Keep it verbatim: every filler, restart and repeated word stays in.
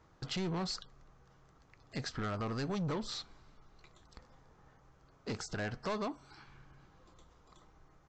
archivos, explorador de Windows, extraer todo,